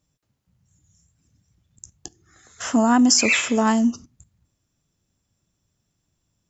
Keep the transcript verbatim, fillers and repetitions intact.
фламес оф лайф